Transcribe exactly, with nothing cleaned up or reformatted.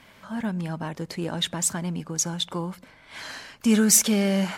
ها را می آورد و توی آشپزخانه می گذاشت. گفت دیروز که